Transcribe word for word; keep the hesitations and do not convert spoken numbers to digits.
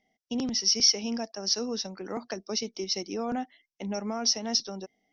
Inimese sisse hingatavas õhus on küll rohkelt positiivseid ioone, ent normaalse enesetunde